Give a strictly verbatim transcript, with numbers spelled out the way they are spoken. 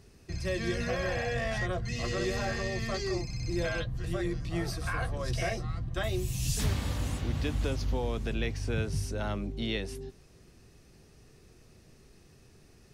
Ted, you have a, shut up. I've got a freckle. You have a beautiful voice. Dane, Dane. We did this for the Lexus um, E S.